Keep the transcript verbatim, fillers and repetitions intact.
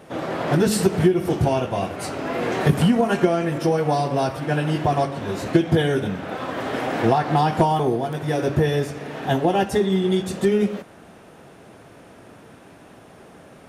And this is the beautiful part about it. If you want to go and enjoy wildlife, you're going to need binoculars, a good pair of them, like Nikon or one of the other pairs. And what I tell you you need to do,